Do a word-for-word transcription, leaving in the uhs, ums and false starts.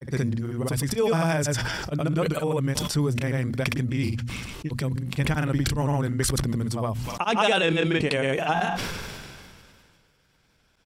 couldn't do it. Right? So he still has another element to his game that can be can, can kind of be thrown on and mixed with them as well. I got to admit, Gary, I